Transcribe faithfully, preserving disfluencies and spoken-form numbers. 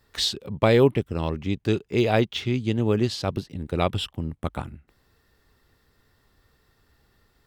Science, biotechnology تہٕ A I چھِ یِنہٕ وٲلِس سبز انقلابس کُن پکان۔